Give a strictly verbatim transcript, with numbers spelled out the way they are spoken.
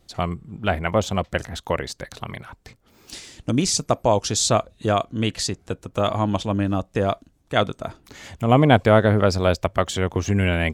Se on lähinnä voisi sanoa pelkästään koristeeksi laminaatti. No missä tapauksissa ja miksi sitten tätä hammaslaminaattia käytetään? No laminaatti on aika hyvä sellaisessa tapauksessa, joku synnynnäinen